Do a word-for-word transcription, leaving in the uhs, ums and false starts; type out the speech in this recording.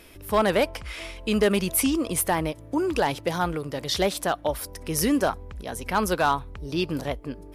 Vorneweg, in der Medizin ist eine Ungleichbehandlung der Geschlechter oft gesünder. Ja, sie kann sogar Leben retten.